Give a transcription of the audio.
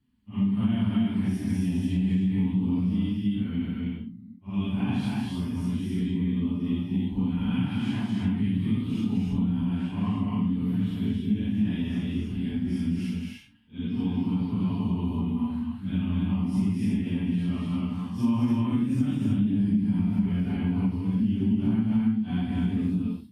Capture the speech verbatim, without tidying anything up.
amikor elkezdeni egy gondolati haladást, vagy az egy gondolati komponálás, és akár egy tudatos komponálásban, amikor mestersére helyezték ilyen bizonyos dolgokat, ahol vannak, mert a szintén is adnak. Szóval, hogy ez annyira nekünk át a példákat, hogy író után elkezdődött.